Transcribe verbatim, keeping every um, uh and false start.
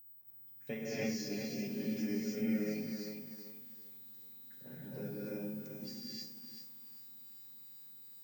Faces and